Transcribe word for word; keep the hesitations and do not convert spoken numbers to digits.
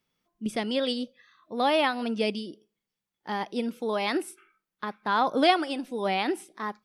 bisa milih lo yang menjadi uh, influence atau lo yang menginfluence